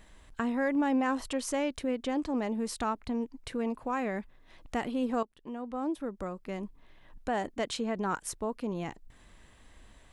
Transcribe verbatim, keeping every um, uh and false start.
I heard my master say to a gentleman who stopped him to inquire that he hoped no bones were broken, but that she had not spoken yet.